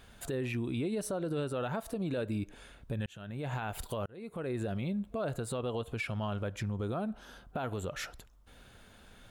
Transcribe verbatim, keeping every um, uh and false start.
ژوئیه سال دو هزار و هفت میلادی به نشانه هفت قاره کره زمین با احتساب قطب شمال و جنوبگان برگزار شد.